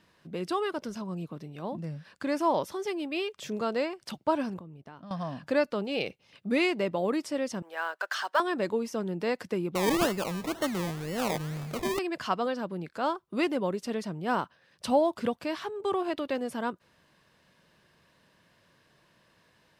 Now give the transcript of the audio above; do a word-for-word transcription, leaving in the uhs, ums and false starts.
매점회 같은 상황이거든요. 네. 그래서 선생님이 중간에 적발을 한 겁니다. 어허. 그랬더니 왜 내 머리채를 잡냐. 그러니까 가방을 메고 있었는데 그때 이 머리가 여기 엉켰던 모양이에요. 음. 그러니까 선생님이 가방을 잡으니까 왜 내 머리채를 잡냐. 저 그렇게 함부로 해도 되는 사람